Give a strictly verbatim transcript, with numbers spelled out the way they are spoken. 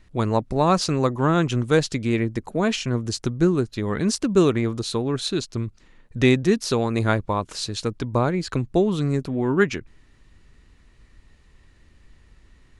When Laplace and Lagrange investigated the question of the stability or instability of the solar system, they did so on the hypothesis that the bodies composing it were rigid.